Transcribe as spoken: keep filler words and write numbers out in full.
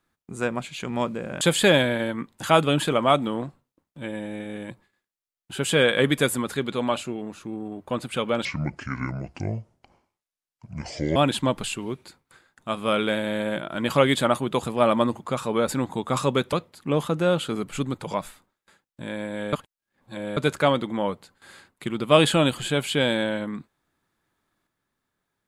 זה משהו שהוא מאוד... אני חושב שאחד הדברים שלמדנו, אני חושב ש-איי בי טסט זה מתחיל בתור משהו שהוא קונספט שהרבה אנשים מכירים אותו. נכון. נשמע פשוט, אבל אני יכול להגיד שאנחנו בתור חברה למדנו כל כך הרבה, עשינו כל כך הרבה טעות לאורך הדרך, שזה פשוט מטורף. לתת כמה דוגמאות. כאילו דבר ראשון, אני חושב ש...